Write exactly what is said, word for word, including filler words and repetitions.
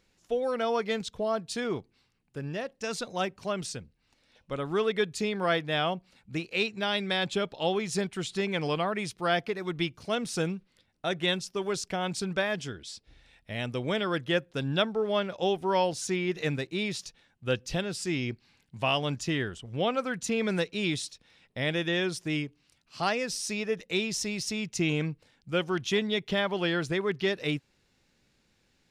four and oh against Quad two. The net doesn't like Clemson, but a really good team right now. The eight nine matchup, always interesting. In Lenardi's bracket, it would be Clemson against the Wisconsin Badgers. And the winner would get the number one overall seed in the East, the Tennessee Volunteers. One other team in the East, and it is the highest seeded A C C team, the Virginia Cavaliers. They would get a